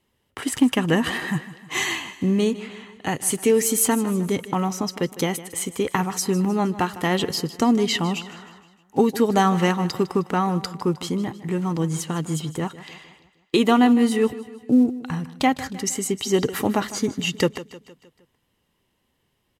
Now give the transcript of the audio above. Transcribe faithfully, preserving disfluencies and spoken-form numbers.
plus qu'un quart d'heure. Mais euh, c'était aussi ça mon idée en lançant ce podcast, c'était avoir ce moment de partage, ce temps d'échange autour d'un verre entre copains, entre copines, le vendredi soir à dix-huit heures. Et dans la mesure où euh, quatre de ces épisodes font partie du top